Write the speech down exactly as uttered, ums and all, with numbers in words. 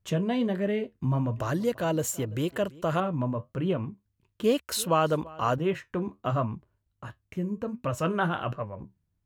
चेन्नैनगरे मम बाल्यकालस्य बेकर्तः मम प्रियं केक् स्वादम् आदेष्टुम् अहम् अत्यन्तं प्रसन्नः अभवम्।